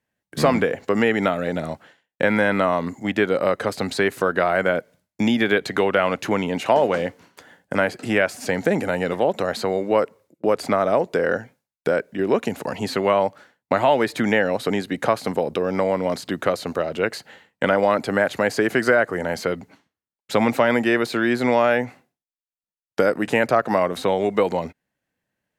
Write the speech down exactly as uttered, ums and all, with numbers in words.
someday, mm. but maybe not right now. And then um, we did a, a custom safe for a guy that needed it to go down a twenty inch hallway. And I, he asked the same thing, can I get a vault door? I said, well, what, what's not out there that you're looking for? And he said, well, my hallway's too narrow, so it needs to be custom vault door. No one wants to do custom projects. And I want it to match my safe exactly. And I said, someone finally gave us a reason why that we can't talk them out of, so we'll build one.